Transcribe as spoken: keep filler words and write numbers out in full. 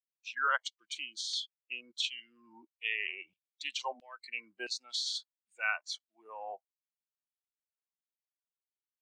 your expertise into a digital marketing business that will